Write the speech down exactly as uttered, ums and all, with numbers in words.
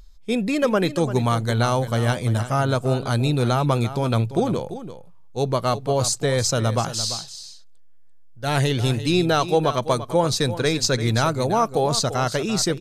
Hindi naman ito gumagalaw kaya inakala kong anino lamang ito ng puno o baka poste sa labas. Dahil hindi na ako makapag-concentrate sa ginagawa ko sa kakaisip